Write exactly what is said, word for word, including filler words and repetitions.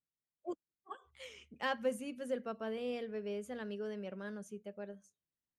Ah, pues sí, pues el papá del bebé es el amigo de mi hermano, ¿sí te acuerdas?